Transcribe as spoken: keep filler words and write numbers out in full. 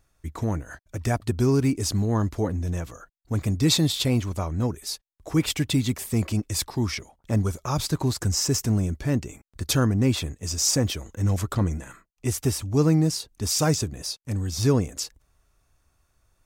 Corner. Adaptability is more important than ever. When conditions change without notice, quick strategic thinking is crucial. And with obstacles consistently impending, determination is essential in overcoming them. It's this willingness, decisiveness, and resilience